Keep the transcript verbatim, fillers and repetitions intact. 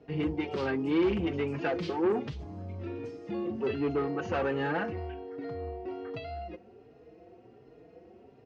heading lagi, heading satu untuk judul besarnya.